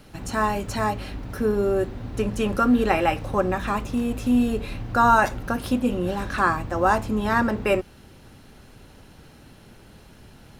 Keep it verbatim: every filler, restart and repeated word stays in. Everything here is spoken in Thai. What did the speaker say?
ใช่ใช่คือจริงๆก็มีหลายๆคนนะคะที่ที่ก็ก็คิดอย่างนี้แหละค่ะแต่ว่าทีเนี้ยมันเป็น